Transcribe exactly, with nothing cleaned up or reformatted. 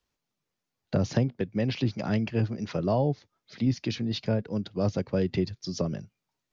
Das hängt mit menschlichen Eingriffen in Verlauf, Fließgeschwindigkeit und Wasserqualität zusammen.